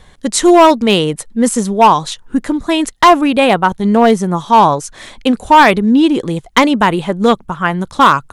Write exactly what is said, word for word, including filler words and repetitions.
The two old maids, Missus Walsh, who complained every day about the noise in the halls, inquired immediately if anybody had looked behind the clock.